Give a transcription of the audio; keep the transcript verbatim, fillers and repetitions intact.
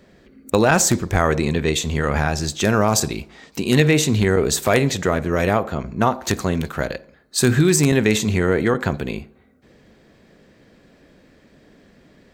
The last superpower the innovation hero has is generosity. The innovation hero is fighting to drive the right outcome, not to claim the credit. So who is the innovation hero at your company?